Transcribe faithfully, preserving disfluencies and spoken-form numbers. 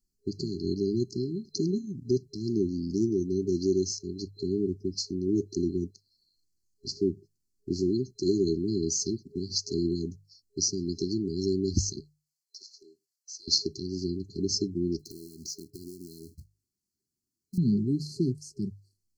Cara, ele ainda tem aquele detalhe lindo, né, da direção de câmera, continua, tá ligado? Tipo, o jogo inteiro, mano, é sempre parte, tá ligado? Isso aumenta demais a imersão. Você acha que tá vivendo cada segundo, tá ligado? Sem perder nada. Não, não sei, cara.